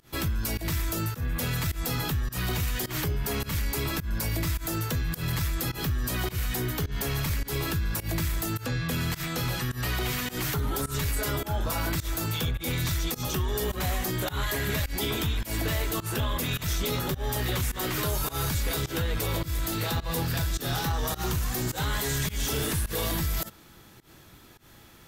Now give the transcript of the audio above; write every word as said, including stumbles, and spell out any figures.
Muszę całować i pieścić czule, tak jak nic tego zrobić nie umiem, smakować każdego kawałka ciała, dać ci wszystko.